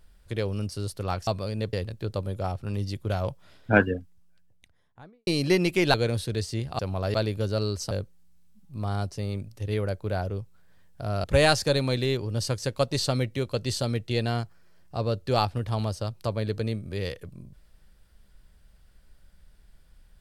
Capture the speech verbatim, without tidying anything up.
क्रिया हुनुहुन्छ जस्तो लाग्छ। अब नेपाली होइन, त्यो तपाईँको आफ्नो निजी कुरा हो। हजुर, हामीले निकै लाग्यौँ सुरेशजी। मलाई नेपाली गजलमा चाहिँ धेरैवटा कुराहरू प्रयास गरेँ मैले, हुनसक्छ कति समेटियो कति समेटिएन, अब त्यो आफ्नो ठाउँमा छ। तपाईँले पनि